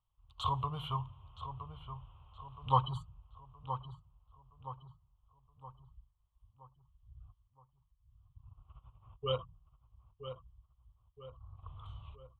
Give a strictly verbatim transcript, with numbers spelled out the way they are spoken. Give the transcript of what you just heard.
Tu seras pas méfiant. Tu seras pas méfiant. Darkness. Darkness. Darkness. Darkness. Ouais. Ouais. Ouais. Ouais.